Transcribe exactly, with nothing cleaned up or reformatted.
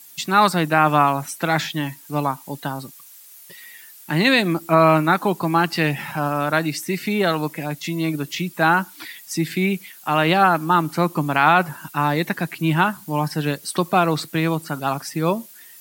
naozaj dával strašne veľa otázok. A neviem, uh, nakoľko máte uh, radi sci-fi, alebo či niekto číta sci-fi, ale ja mám celkom rád a je taká kniha, volá sa, že Stopárov sprievodca galaxiou.